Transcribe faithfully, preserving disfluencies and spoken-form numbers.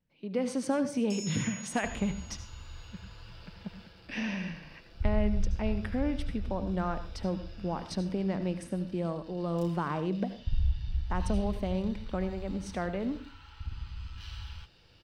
he disassociated for a second. And I encourage people not to watch something that makes them feel low vibe. That's a whole thing. Don't even get me started.